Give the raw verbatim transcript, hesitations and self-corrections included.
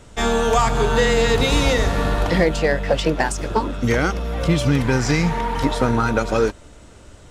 I heard you're coaching basketball. Yeah, keeps me busy, keeps my mind off other